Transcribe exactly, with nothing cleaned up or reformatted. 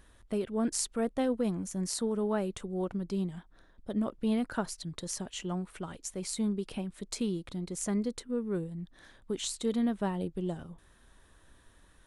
They at once spread their wings and soared away toward Medina, but not being accustomed to such long flights, they soon became fatigued and descended to a ruin which stood in a valley below.